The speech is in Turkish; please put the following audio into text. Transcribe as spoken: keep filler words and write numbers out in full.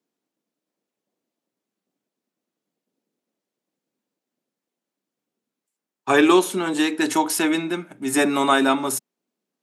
Hayırlı olsun. Öncelikle çok sevindim vizenin onaylanması.